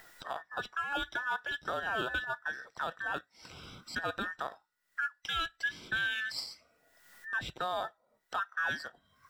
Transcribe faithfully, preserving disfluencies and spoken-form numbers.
Certo? Que difícil. Estou para casa.